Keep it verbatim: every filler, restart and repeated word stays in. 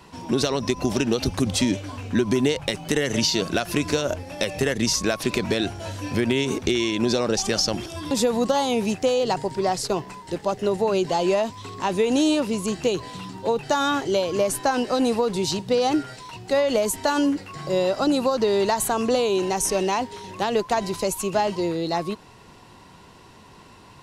nous allons découvrir notre culture. Le Bénin est très riche, l'Afrique est très riche, l'Afrique est belle. Venez et nous allons rester ensemble. Je voudrais inviter la population de Porto-Novo et d'ailleurs à venir visiter autant les, les stands au niveau du J P N que les stands euh, au niveau de l'Assemblée nationale dans le cadre du Festival de la ville.